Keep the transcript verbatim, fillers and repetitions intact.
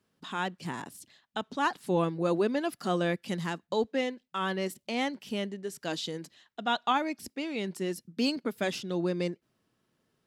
Podcast, a platform where women of color can have open, honest, and candid discussions about our experiences being professional women